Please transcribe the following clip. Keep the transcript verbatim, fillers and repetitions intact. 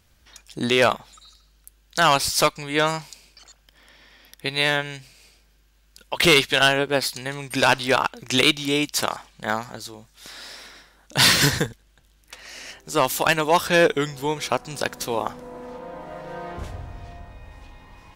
Leer. Na, was zocken wir? Wir nehmen... Okay, ich bin einer der Besten. Nehmen Gladia Gladiator. Ja, also... So, vor einer Woche irgendwo im Schattensektor.